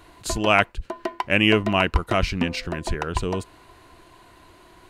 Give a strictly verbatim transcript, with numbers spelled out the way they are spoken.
select any of my percussion instruments here. So we'll